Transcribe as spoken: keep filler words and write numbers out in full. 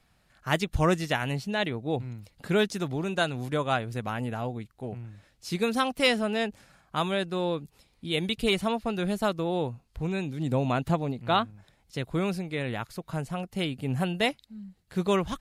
아직 벌어지지 않은 시나리오고 음. 그럴지도 모른다는 우려가 요새 많이 나오고 있고 음. 지금 상태에서는 아무래도 이 엠비케이 사모펀드 회사도 보는 눈이 너무 많다 보니까 음. 이제 고용 승계를 약속한 상태이긴 한데 음. 그걸 확